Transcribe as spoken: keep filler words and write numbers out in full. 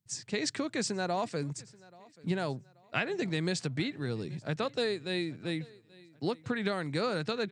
Case Cookus in that offense, you know, I didn't think they missed a beat really. I thought they they they looked pretty darn good. I thought they